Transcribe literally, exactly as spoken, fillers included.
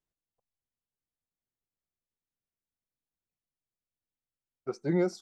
Das Ding ist,